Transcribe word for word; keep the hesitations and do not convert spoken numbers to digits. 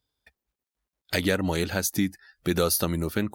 اگر مایل هستید به داستامینوفن